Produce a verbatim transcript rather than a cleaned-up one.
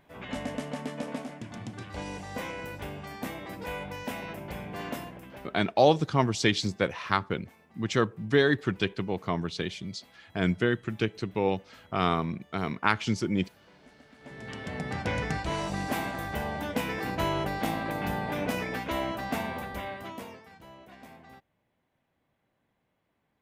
And all of the conversations that happen, which are very predictable conversations and very predictable um, um, actions that need.